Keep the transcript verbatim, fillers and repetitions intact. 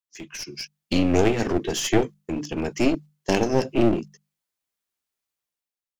fixos i no hi ha rotació entre matí, tarda i nit.